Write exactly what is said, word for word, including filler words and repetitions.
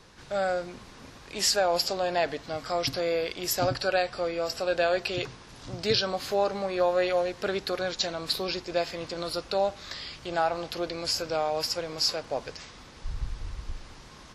i sve ostalo je nebitno. Kao što je i selektor rekao i ostale devojke, dižemo formu i ovaj prvi turnir će nam služiti definitivno za to i naravno trudimo se da ostvarimo sve pobede.